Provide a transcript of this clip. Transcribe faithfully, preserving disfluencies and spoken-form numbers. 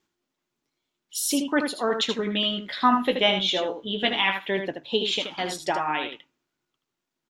Secrets are to remain confidential even after the patient has died.